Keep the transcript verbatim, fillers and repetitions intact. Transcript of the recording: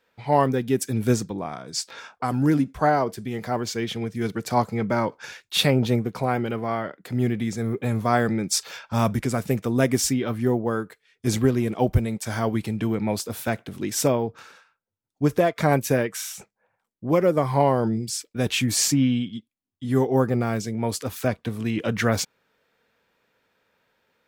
harm that gets invisibilized. I'm really proud to be in conversation with you as we're talking about changing the climate of our communities and environments, uh, because I think the legacy of your work is really an opening to how we can do it most effectively. So with that context, what are the harms that you see your organizing most effectively address?